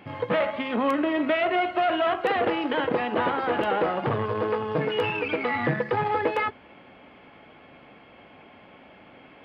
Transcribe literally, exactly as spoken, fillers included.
देखी हुण मेरे कोलो करी ना गनारा हो